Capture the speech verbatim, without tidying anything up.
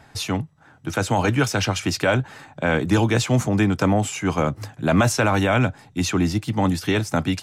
de façon à réduire sa charge fiscale. Euh, dérogations fondées notamment sur euh, la masse salariale et sur les équipements industriels. C'est un pays qui